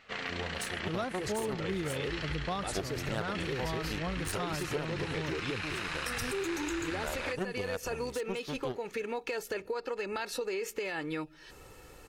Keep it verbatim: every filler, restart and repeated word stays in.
The left forward wheel of the box is mounted on one of the sides of the board. La Secretaría de Salud de México confirmó que hasta el cuatro de marzo de este año